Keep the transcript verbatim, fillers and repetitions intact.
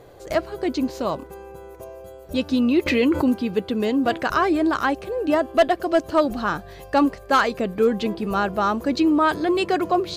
Eva ka jingsom. Yaki nutrient kum ki vitamin bat ka ayan la icon diat bada ka bathau bha kam khta I ka dur jing ki mar bam ka jing ma lani ka rukom